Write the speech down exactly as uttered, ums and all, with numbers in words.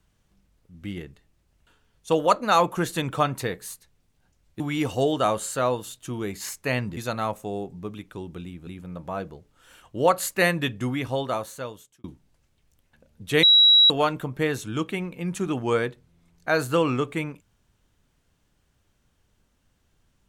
beard. So what in our Christian context? We hold ourselves to a standard. These are now for biblical believers, even the Bible. What standard do we hold ourselves to? James one compares looking into the Word as though looking